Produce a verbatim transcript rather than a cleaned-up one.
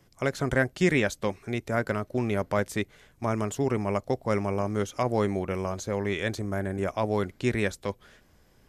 Aleksandrian kirjasto niitti aikanaan kunniaa paitsi maailman suurimmalla kokoelmallaan myös avoimuudellaan. Se oli ensimmäinen ja avoin kirjasto